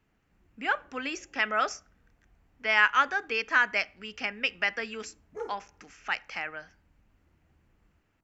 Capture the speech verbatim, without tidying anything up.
Beyond police cameras, there are other data that we can make better use of to fight terror.